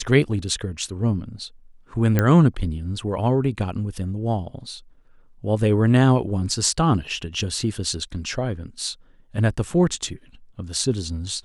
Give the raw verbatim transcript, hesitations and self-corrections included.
greatly discouraged the Romans, who in their own opinions were already gotten within the walls, while they were now at once astonished at Josephus's contrivance and at the fortitude of the citizens